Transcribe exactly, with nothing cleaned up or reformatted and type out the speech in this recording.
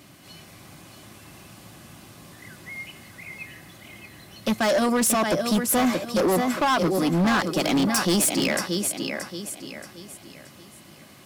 If I oversalt the pizza, it will probably not get any tastier.